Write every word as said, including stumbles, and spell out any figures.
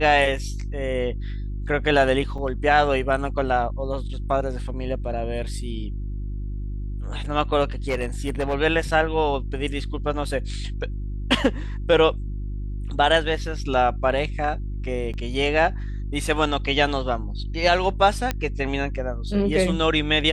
es eh, creo que la del hijo golpeado y van con la, o los otros padres de familia para ver si, ay, no me acuerdo qué quieren, si devolverles algo o pedir disculpas, no sé. Pe- Pero varias veces la pareja que, que llega dice, bueno, que ya nos vamos. Y algo pasa que terminan quedándose. Y es Ok. una hora y media